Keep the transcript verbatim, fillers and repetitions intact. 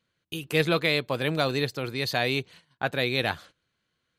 I què és el que podrem gaudir estos dies ahí a Traiguera?